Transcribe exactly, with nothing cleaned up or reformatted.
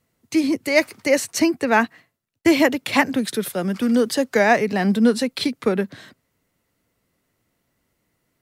de, det, jeg, det, jeg tænkte, det var, det her, det kan du ikke slutte fred med. Du er nødt til at gøre et eller andet. Du er nødt til at kigge på det.